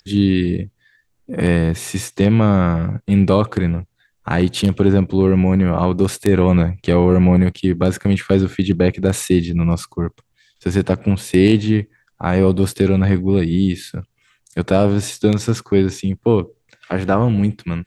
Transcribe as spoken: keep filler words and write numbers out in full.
de é, sistema endócrino. Aí tinha, por exemplo, o hormônio aldosterona, que é o hormônio que basicamente faz o feedback da sede no nosso corpo. Se você tá com sede, aí a aldosterona regula isso. Eu tava assistindo essas coisas assim, pô, ajudava muito, mano.